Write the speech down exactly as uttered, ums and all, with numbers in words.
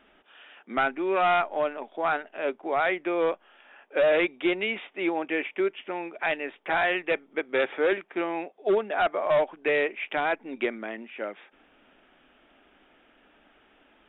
Maduro und Juan Guaido äh, genießt die Unterstützung eines Teils der Be- Bevölkerung und aber auch der Staatengemeinschaft.